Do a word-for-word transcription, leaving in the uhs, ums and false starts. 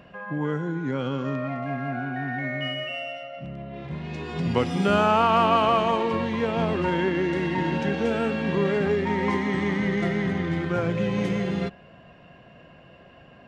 were young. But now you're aged and gray, Maggie.